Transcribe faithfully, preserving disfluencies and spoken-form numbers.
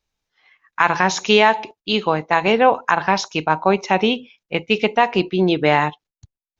Argazkiak igo eta gero argazki bakoitzari etiketak ipini behar.